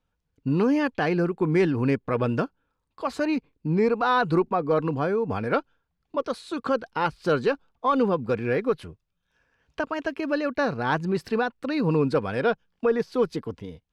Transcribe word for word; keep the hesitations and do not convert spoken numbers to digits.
नयाँ टाइलहरूको मेल हुने प्रबन्ध कसरी निर्बाध रूपमा गर्नुभयो भनेर म त सुखद आश्चर्य अनुभव गरिरहेको छु। तपाईँ त केवल एउटा राजमिस्त्री मात्रै हुनुहुन्छ भनेर मैले सोचेको थिएँ।